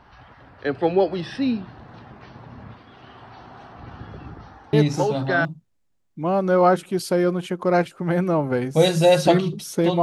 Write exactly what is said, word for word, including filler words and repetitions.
And from what we see, Isso, most aham. guys Mano, eu acho que isso aí eu não tinha coragem de comer, não, velho. Pois é, só Sem, que sem todo